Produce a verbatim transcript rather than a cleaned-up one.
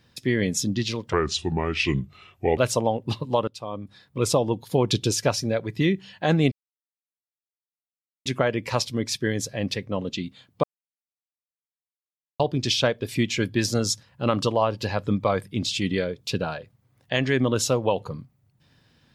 experience in digital transformation. Well, that's a long, lot of time. Melissa, I'll look forward to discussing that with you and the integrated customer experience and technology, but helping to shape the future of business, and I'm delighted to have them both in studio today. Andrea, Melissa, welcome.